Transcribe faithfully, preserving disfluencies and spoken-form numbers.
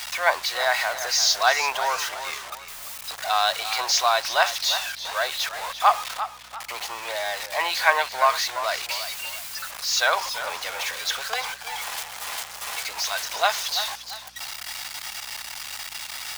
Throughout today I have this sliding door for you. Uh, it can slide left, right, or up, and you can add any kind of blocks you like. So, let me demonstrate this quickly. You can slide to the left,